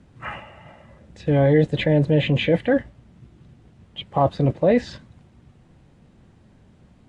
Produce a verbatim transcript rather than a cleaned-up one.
So here's the transmission shifter, which pops into place.